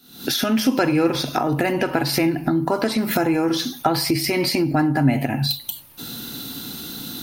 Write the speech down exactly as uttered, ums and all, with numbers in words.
Són superiors al trenta per cent en cotes inferiors als sis-cents cinquanta metres.